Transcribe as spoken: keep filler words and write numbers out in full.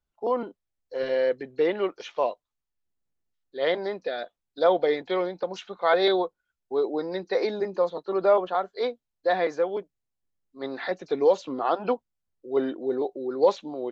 تكون آه بتبين له الاشفاق، لان انت لو بينت له ان انت مشفق عليه و... و... وان انت ايه اللي انت وصلت له ده ومش عارف ايه، ده هيزود من حته الوصم عنده وال... وال... والوصم